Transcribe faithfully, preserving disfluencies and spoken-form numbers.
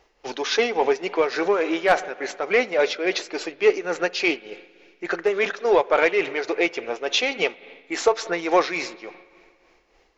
В душе его возникло живое и ясное представление о человеческой судьбе и назначении. И когда мелькнула параллель между этим назначением и, собственно, его жизнью,